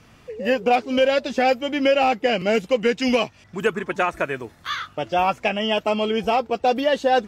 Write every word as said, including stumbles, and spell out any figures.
ये दरख्त मेरा है तो शायद पे भी मेरा हक है, मैं इसको बेचूंगा। मुझे फिर पचास का दे दो। पचास का नहीं आता मौलवी साहब, पता भी है शायद